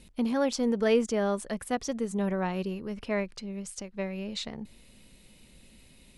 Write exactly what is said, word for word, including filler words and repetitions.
In Hillerton, the Blaisdells accepted this notoriety with characteristic variation.